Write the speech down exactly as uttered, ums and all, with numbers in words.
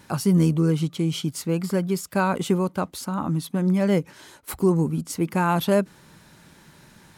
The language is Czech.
asi nejdůležitější cvik z hlediska života psa a my jsme měli v klubu výcvikáře.